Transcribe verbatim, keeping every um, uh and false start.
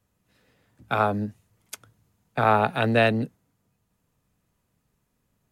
Um, uh, and then